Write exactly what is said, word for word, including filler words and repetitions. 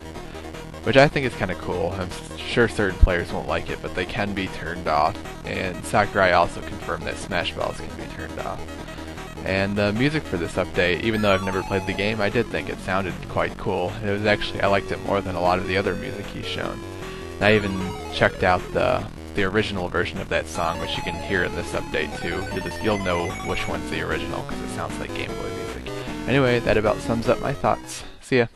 which I think is kind of cool. I'm sure certain players won't like it, but they can be turned off, and Sakurai also confirmed that Smash Bells can be turned off. And the music for this update, even though I've never played the game, I did think it sounded quite cool. It was actually, I liked it more than a lot of the other music he's shown. And I even checked out the the original version of that song, which you can hear in this update too. You'll, just, you'll know which one's the original because it sounds like Game Boy music. Anyway, that about sums up my thoughts. See ya.